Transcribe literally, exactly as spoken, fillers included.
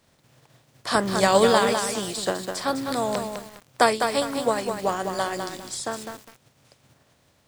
朋友乃時常親愛，弟兄為患難而生。